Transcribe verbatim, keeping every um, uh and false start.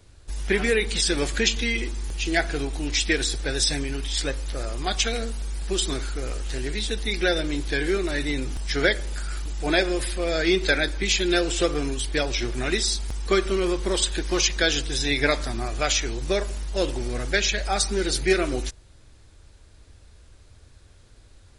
Прибирайки се в къщи, че някъде около четирийсет-петдесет минути след а, матча, пуснах а, телевизията и гледам интервю на един човек, поне в а, интернет пише, не особено успял журналист, който на въпроса какво ще кажете за играта на вашия отбор, отговора беше: аз не разбирам от